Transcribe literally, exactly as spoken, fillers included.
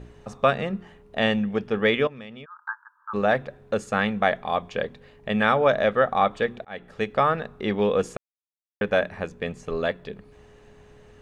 button, and with the radial menu, I can select assign by object. And now whatever object I click on, it will assign that has been selected.